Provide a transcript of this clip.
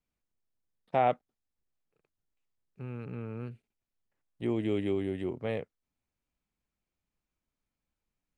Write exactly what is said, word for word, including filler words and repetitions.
ครับอืมอืมอยู่อยู่อยู่อยู่อยู่ไม่